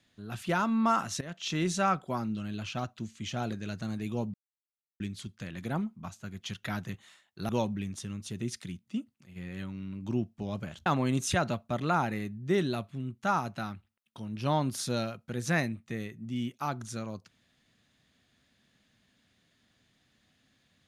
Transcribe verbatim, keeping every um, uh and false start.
La fiamma si è accesa quando nella chat ufficiale della Tana dei Goblin su Telegram, basta che cercate la Goblin se non siete iscritti, è un gruppo aperto. Abbiamo iniziato a parlare della puntata con Jones presente di Azeroth